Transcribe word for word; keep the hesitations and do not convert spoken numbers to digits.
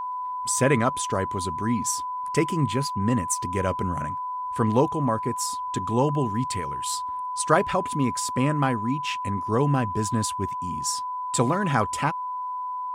Setting up Stripe was a breeze, taking just minutes to get up and running. From local markets to global retailers, Stripe helped me expand my reach and grow my business with ease. To learn how Tap